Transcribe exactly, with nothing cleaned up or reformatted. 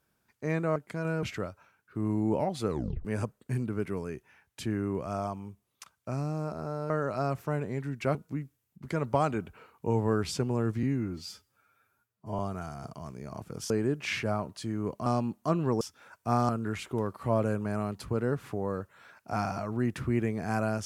and uh, kind of extra who also hit me up individually to um, uh, our uh, friend Andrew Juck. We, we kind of bonded over similar views on uh, on The Office. Related shout to um, unrelated uh, underscore Crawdad Man on Twitter for uh, retweeting at us.